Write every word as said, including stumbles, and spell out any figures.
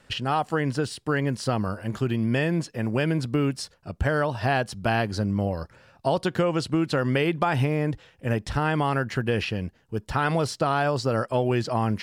Offerings this spring and summer, including men's and women's boots, apparel, hats, bags, and more. Altacovis boots are made by hand in a time-honored tradition with timeless styles that are always on